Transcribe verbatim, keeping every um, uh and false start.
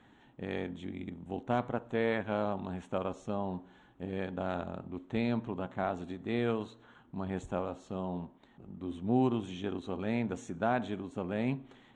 é, de voltar para a terra, uma restauração é, da, do templo, da casa de Deus, uma restauração dos muros de Jerusalém, da cidade de Jerusalém,